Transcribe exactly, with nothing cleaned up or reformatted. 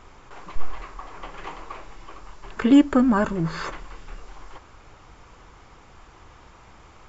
клипы марув